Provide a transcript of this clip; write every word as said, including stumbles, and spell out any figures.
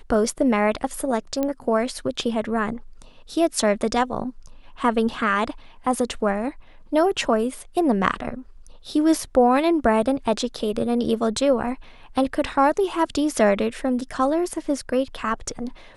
boast the merit of selecting the course which he had run. He had served the devil, having had, as it were, no choice in the matter. He was born and bred and educated an evildoer, and could hardly have deserted from the colors of his great captain,